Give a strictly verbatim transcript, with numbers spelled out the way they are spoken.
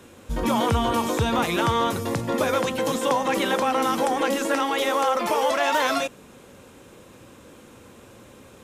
Yo no lo sé bailar, bebe whisky con soda, ¿quién le para la goma? ¿Quién se la va a llevar? Pobre de mí.